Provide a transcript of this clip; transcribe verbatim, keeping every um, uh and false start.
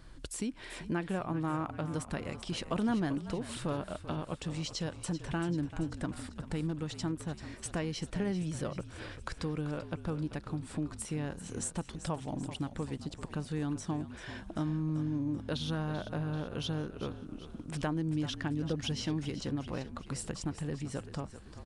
nagle ona dostaje jakichś ornamentów. Oczywiście centralnym punktem w tej meblościance staje się telewizor, który pełni taką funkcję statutową, można powiedzieć, pokazującą, że, że w danym mieszkaniu dobrze się wiedzie, no bo jak kogoś stać na telewizor, to